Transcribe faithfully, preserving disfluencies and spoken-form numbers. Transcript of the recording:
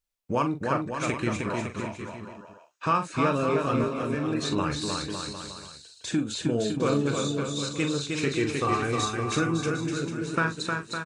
one cup chicken broth, half yellow onion slice, two small boneless skinless chicken thighs trimmed fat.